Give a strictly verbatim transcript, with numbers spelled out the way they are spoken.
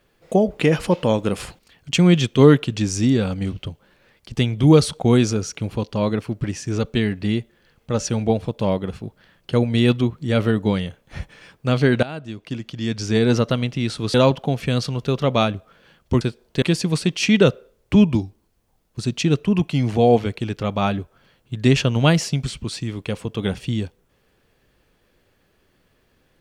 qualquer fotógrafo. Eu tinha um editor que dizia, Hamilton, que tem duas coisas que um fotógrafo precisa perder para ser um bom fotógrafo, que é o medo e a vergonha. Na verdade, o que ele queria dizer é exatamente isso, você ter autoconfiança no teu trabalho. Porque, porque se você tira tudo, você tira tudo que envolve aquele trabalho e deixa no mais simples possível, que é a fotografia,